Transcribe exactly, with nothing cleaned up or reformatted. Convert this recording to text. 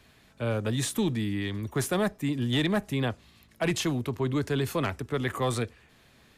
eh, dagli studi questa mattina, ieri mattina, ha ricevuto poi due telefonate per le cose